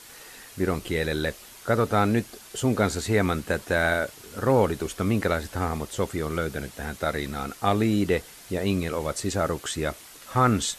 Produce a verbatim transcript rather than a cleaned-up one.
viron kielelle. Katsotaan nyt sun kanssa hieman tätä roolitusta, minkälaiset hahmot Sofi on löytänyt tähän tarinaan. Alide ja Ingel ovat sisaruksia. Hans